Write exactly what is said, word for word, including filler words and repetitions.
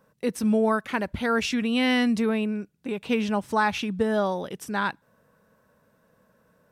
It's more kind of parachuting in, doing the occasional flashy bill. It's not